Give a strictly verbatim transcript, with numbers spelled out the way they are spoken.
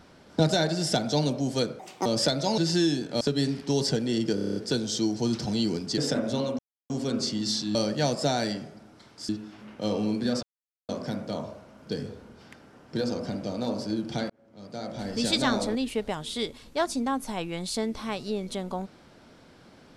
那再来就是散装的部分，呃，散装就是呃这边多陈列一个证书或是同意文件。散装的部分其实呃要在是呃我们比较少看到，对，比较少看到。那我只是拍呃大概拍一下。理事长陈立学表示，邀请到采源生态验证公